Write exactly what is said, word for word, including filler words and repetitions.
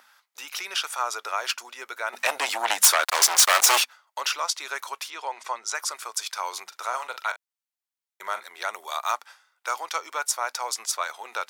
Die klinische Phase drei Studie begann Ende Juli zweitausendzwanzig und schloss die Rekrutierung von sechsundvierzigtausenddreihundert Teilnehmern im Januar ab, darunter über zweitausendzweihundert